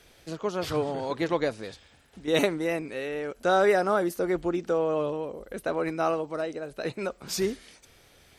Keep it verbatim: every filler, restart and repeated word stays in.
esas cosas o, o qué es lo que haces? Bien, bien. Eh, todavía no. He visto que Purito está poniendo algo por ahí que la está viendo. ¿Sí?